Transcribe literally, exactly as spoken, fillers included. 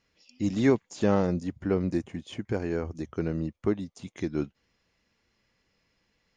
Il y obtient un diplôme d'études supérieures d'économie politique et de droit.